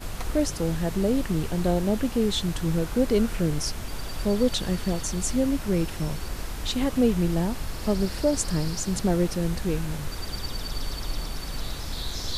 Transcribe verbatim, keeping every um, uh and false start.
Crystal had laid me under an obligation to her good influence, for which I felt sincerely grateful. She had made me laugh for the first time since my return to England.